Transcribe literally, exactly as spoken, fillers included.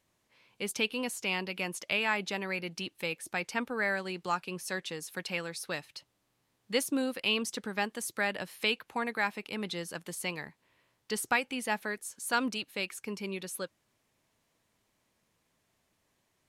is taking a stand against A I-generated deepfakes by temporarily blocking searches for Taylor Swift. This move aims to prevent the spread of fake pornographic images of the singer. Despite these efforts, some deepfakes continue to slip